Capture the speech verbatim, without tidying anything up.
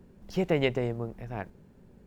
เฮียใจเย็นใจเย็นมึงไอ้สัตว์